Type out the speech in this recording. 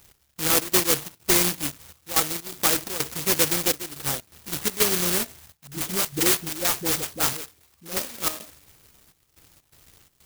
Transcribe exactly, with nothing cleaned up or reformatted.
Naruto versus pen की, वो आगे की फाइट को अच्छे से डबिंग करके दिखाए, इसीलिए उन्होंने बीच में ब्रेक लिया हो सकता है। मैं